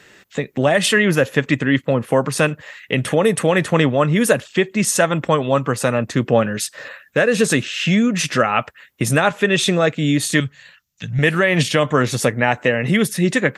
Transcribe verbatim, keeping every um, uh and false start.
I think last year he was at fifty-three point four percent. In twenty twenty twenty-one, he was at fifty-seven point one percent on two-pointers. That is just a huge drop. He's not finishing like he used to. The mid-range jumper is just like not there. And he was he took a